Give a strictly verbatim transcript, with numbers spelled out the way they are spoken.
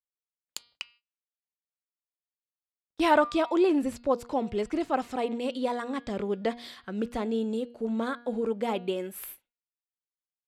Kiharo kia Ulinzi Sports Complex kiri farafaraine ya Lang'ata Road mitanini kuma Uhuru Gardens.